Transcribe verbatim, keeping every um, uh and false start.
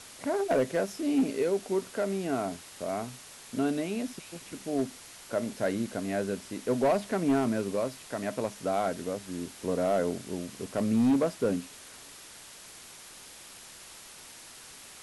Cara, que assim, eu curto caminhar, tá? Não é nem assim, tipo, cam- sair, caminhar, exercício. Eu gosto de caminhar mesmo, gosto de caminhar pela cidade, gosto de explorar, eu, eu, eu caminho bastante.